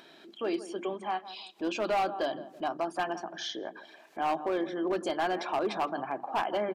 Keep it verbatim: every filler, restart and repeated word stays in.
做一次中餐有的时候都要等两到三个小时，然后或者是如果简单的炒一炒可能还快，但是